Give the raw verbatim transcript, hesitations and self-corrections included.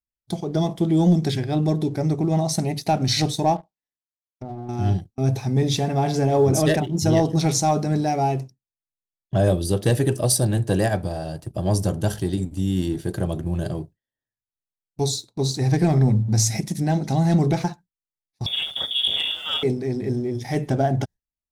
تفتح قدامك طول اليوم وانت شغال برضو الكلام ده كله، وانا اصلا عيني بتتعب من الشاشه بسرعه. امم ما بتحملش يعني، ما عادش زي الاول. بس الاول كان هي عندي سبعة هي و12 ساعه قدام اللعب عادي. ايوه بالظبط، هي فكره اصلا ان انت لعبه تبقى مصدر دخل ليك، دي فكره مجنونه قوي. بص بص هي فكره مجنون، بس حته انها طالما هي مربحه، ال ال ال الحته بقى انت